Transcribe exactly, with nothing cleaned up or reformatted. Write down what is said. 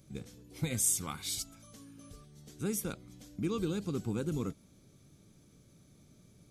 Ne, ne svašta. Zaista, bilo bi lepo da povedemo računa